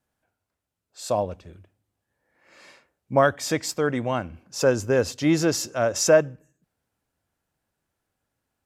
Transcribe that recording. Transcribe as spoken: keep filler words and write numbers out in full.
Solitude. Mark six thirty-one says this, Jesus uh, said